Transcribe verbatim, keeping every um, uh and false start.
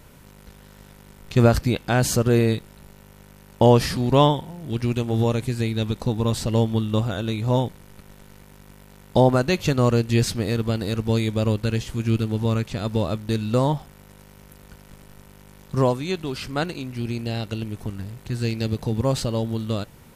که وقتی عصر عاشورا وجود مبارک زینب کبرا سلام الله علیها آمده کنار جسم اربن اربای برادرش وجود مبارک ابا عبدالله، راوی دشمن اینجوری نقل میکنه که زینب کبرا سلام الله